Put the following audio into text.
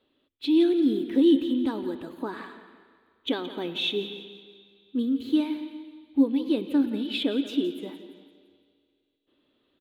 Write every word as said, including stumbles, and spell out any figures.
只有你可以听到我的话。召唤师，明天我们演奏哪首曲子？